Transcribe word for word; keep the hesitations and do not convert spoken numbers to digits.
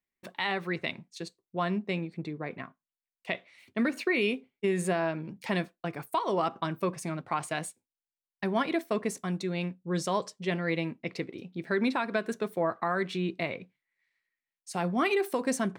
everything. It's just one thing you can do right now. Okay. Number three is um, kind of like a follow-up on focusing on the process. I want you to focus on doing result-generating activity. You've heard me talk about this before, R G A. So I want you to focus on